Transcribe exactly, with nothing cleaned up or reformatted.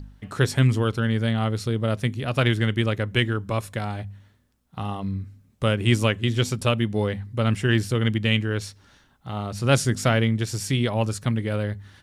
Chris Hemsworth or anything, obviously, but I think he, I thought he was going to be like a bigger buff guy. Um, but he's like he's just a tubby boy, but I'm sure he's still going to be dangerous. Uh, so that's exciting just to see all this come together.